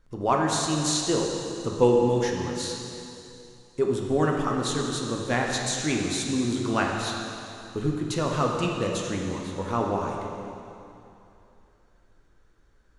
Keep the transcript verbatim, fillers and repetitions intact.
The waters seemed still, the boat motionless. It was borne upon the surface of a vast stream as smooth as glass, but who could tell how deep that stream was or how wide?